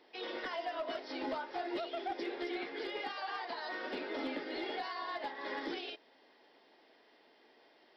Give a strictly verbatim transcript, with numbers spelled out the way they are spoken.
I know what you want from me. Do do do da da da. Do do do da da.